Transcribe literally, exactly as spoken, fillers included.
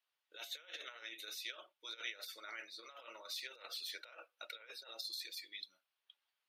La seva generalització posaria els fonaments d'una renovació de la societat a través de l'associacionisme.